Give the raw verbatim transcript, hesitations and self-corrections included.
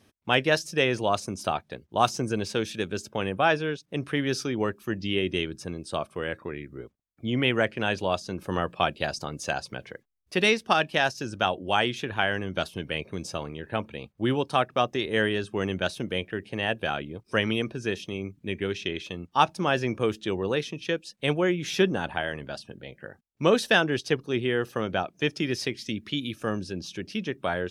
My guest today is Lawson Stockton. Lawson's an associate at VistaPoint Advisors and previously worked for D A Davidson and Software Equity Group. You may recognize Lawson from our podcast on SaaSmetric. Today's podcast is about why you should hire an investment banker when selling your company. We will talk about the areas where an investment banker can add value, framing and positioning, negotiation, optimizing post-deal relationships, and where you should not hire an investment banker. Most founders typically hear from about fifty to sixty P E firms and strategic buyers